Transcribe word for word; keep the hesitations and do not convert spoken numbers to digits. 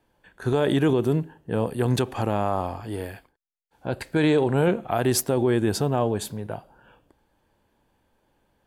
그가 이르거든 영접하라. 예. 아, 특별히 오늘 아리스다고에 대해서 나오고 있습니다.